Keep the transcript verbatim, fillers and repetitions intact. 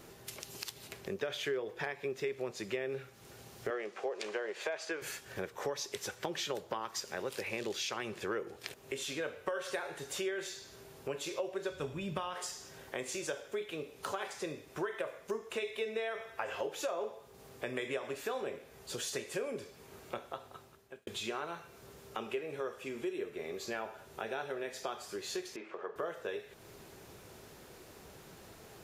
Industrial packing tape, once again, very important and very festive. And of course, it's a functional box. I let the handle shine through. Is she gonna burst out into tears when she opens up the wee box and sees a freaking Claxton brick of fruitcake in there? I hope so. And maybe I'll be filming, so stay tuned. Gianna, I'm getting her a few video games. Now, I got her an Xbox three sixty for her birthday.